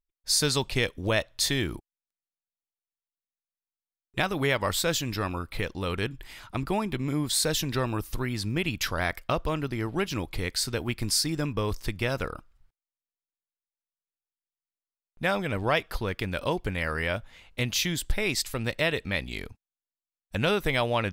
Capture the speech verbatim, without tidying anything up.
Sizzle-Kit Wet two. Now that we have our Session Drummer kit loaded, I'm going to move Session Drummer three's MIDI track up under the original kick so that we can see them both together. Now I'm going to right-click in the Open area and choose Paste from the Edit menu. Another thing I want to